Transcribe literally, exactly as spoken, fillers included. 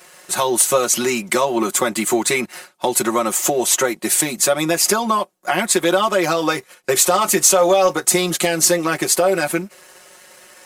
Hull's first league goal of twenty fourteen halted a run of four straight defeats. I mean, they're still not out of it, are they, Hull? They, they've started so well, but teams can sink like a stone, Evan.